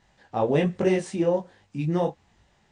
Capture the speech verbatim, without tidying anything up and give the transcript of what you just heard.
a buen precio y no